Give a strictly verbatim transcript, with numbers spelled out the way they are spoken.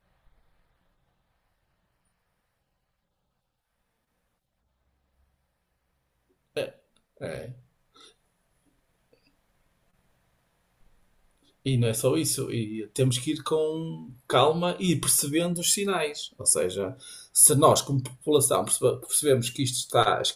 É, é. E não é só isso, e temos que ir com calma e percebendo os sinais. Ou seja, se nós, como população, percebe- percebemos que isto está